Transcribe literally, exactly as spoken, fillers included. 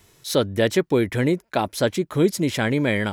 सद्याचे पैठणींत कापसाची खंयच निशाणी मेळना.